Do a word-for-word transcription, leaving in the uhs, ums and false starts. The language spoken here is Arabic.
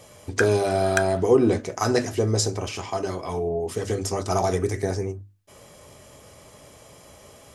انت بقول لك عندك افلام مثلا ترشحها لي، او أو في افلام اتفرجت عليها وعجبتك كده تاني؟